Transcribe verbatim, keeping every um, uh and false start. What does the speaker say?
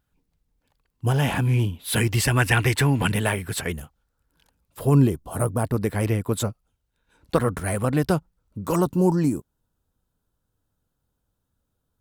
मलाई हामी सही दिशामा जाँदैछौँ भन्ने लागेको छैन। फोनले फरक बाटो देखाइरहेको छ तर ड्राइभरले त गलत मोड लियो।